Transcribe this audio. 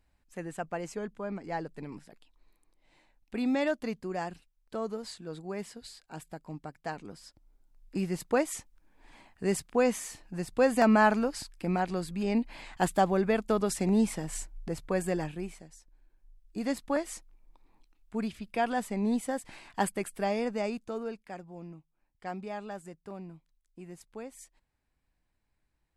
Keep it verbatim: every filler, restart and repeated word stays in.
Se desapareció el poema, ya lo tenemos aquí. Primero triturar todos los huesos hasta compactarlos. Y después, después, después de amarlos, quemarlos bien, hasta volver todos cenizas, después de las risas. Y después, purificar las cenizas hasta extraer de ahí todo el carbono, cambiarlas de tono. Y después,